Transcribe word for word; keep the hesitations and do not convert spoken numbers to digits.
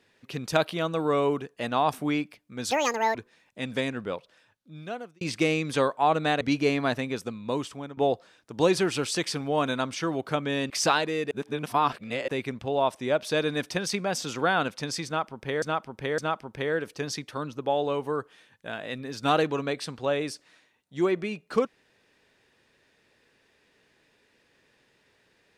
Kentucky on the road, an off week, Missouri on the road, and Vanderbilt. None of these games are automatic. B game, I think, is the most winnable. The Blazers are six and one, and I'm sure we'll come in excited that they can pull off the upset. And if Tennessee messes around, if Tennessee's not prepared, not prepared, not prepared, if Tennessee turns the ball over uh, and is not able to make some plays, U A B could